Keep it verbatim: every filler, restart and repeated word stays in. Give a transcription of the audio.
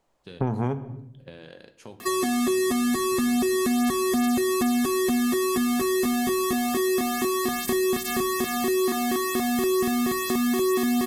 Hı İşte hı. e, çok